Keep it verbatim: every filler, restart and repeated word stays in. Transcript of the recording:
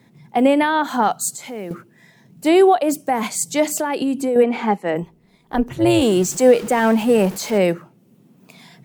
And in our hearts too. Do what is best, just like you do in heaven. And please do it down here too.